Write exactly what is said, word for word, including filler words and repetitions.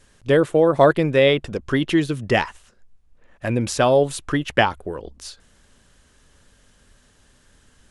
Therefore hearken they to the preachers of death, and themselves preach backwards.